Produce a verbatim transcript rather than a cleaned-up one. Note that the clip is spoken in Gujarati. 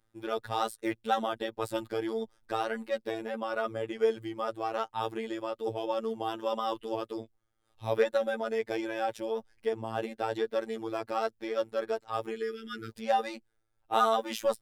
કેન્દ્ર ખાસ એટલા માટે પસંદ કર્યું કારણ કે તેને મારા મેડીવેલ વીમા દ્વારા આવરી લેવાતું હોવાનું માનવામાં આવતું હતું. હવે તમે મને કહી રહ્યા છો કે મારી તાજેતરની મુલાકાત તે અંતર્ગત આવરી લેવામાં નથી આવી? આ અવિશ્વસનીય છે!